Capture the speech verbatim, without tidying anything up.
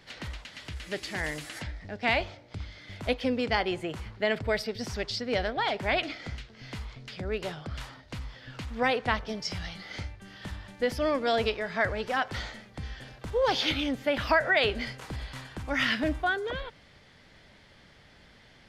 the turn, okay? It can be that easy. Then of course we have to switch to the other leg, right? Here we go. Right back into it. This one will really get your heart rate up. Oh, I can't even say heart rate. We're having fun now.